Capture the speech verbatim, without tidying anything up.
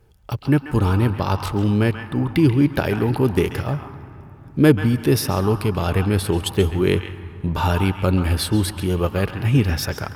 اپنے پرانے bath room میں ٹوٹی ہوئی ٹائلوں کو دیکھا، میں بیتے سالوں کے بارے میں سوچتے ہوئے بھاری پن محسوس کیے بغیر نہیں رہ سکا۔